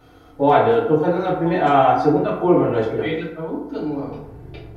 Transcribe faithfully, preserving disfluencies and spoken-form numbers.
Olha, eu tô fazendo a prime a segunda curva no Mas aspira também ainda tá voltando lá.